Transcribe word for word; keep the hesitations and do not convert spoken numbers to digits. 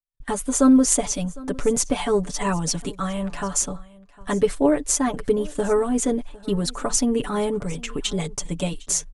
As the sun was setting, the prince beheld the towers of the Iron Castle, and before it sank beneath the horizon, he was crossing the iron bridge which led to the gates.